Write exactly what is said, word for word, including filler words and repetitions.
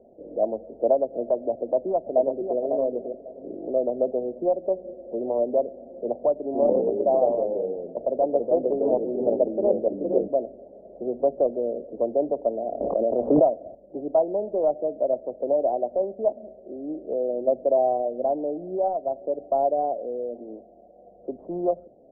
digamos, superar las expectativas. Solamente quedó uno de los, uno de los lotes desiertos. Pudimos vender de los cuatro inmuebles que estaban ofertando el centro, pudimos vender tres. Bueno, por supuesto que, que contentos con, la, con el resultado. Principalmente va a ser para sostener a la agencia y eh, en otra gran medida va a ser para eh, subsidios